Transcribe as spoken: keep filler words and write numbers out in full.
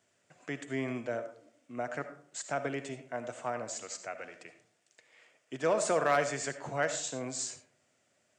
between the macro stability and the financial stability. It also raises the questions